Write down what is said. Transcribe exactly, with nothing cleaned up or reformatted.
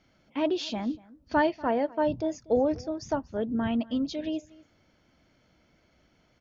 addition, five firefighters also suffered minor injuries.